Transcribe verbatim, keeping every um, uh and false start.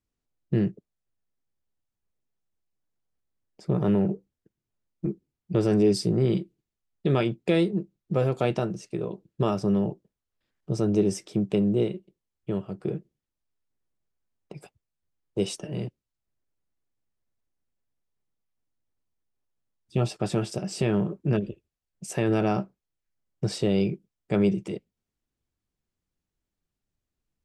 うん。そう、あの、ロサンゼルスに、で、まあ一回場所変えたんですけど、まあその、ロサンゼルス近辺でよんはくって感じでしたね。しましたかしました。試合を、なんか、さよならの試合が見れて、